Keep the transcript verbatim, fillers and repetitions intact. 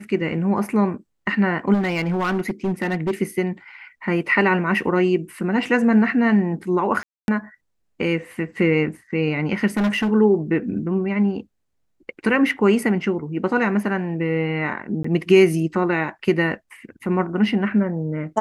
كده ان هو اصلا احنا قلنا يعني هو عنده ستين سنه، كبير في السن، هيتحال على المعاش قريب، فملاش لازمه ان احنا نطلعه اخر سنه، آه، في في في يعني اخر سنه في شغله ب ب- يعني بطريقه مش كويسه من شغله، يبقى طالع مثلا ب- متجازي طالع كده. فما رضناش ان احنا ن-